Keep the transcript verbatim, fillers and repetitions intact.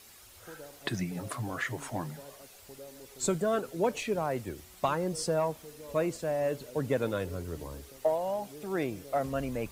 to the infomercial formula. So, Don, what should I do? Buy and sell, place ads, or get a nine hundred line? All three are money-making.